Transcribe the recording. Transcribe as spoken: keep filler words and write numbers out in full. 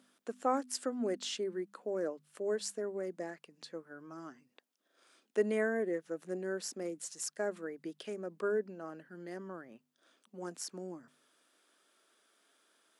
The thoughts from which she recoiled forced their way back into her mind. The narrative of the nursemaid's discovery became a burden on her memory once more.